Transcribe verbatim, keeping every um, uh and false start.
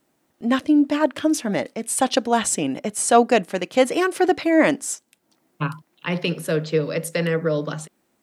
nothing bad comes from it. It's such a blessing. It's so good for the kids and for the parents. Yeah, I think so too. It's been a real blessing.